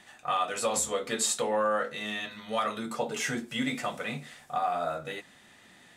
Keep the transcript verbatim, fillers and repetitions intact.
Uh, there's also a good store in Waterloo called the Truth Beauty Company. Uh, they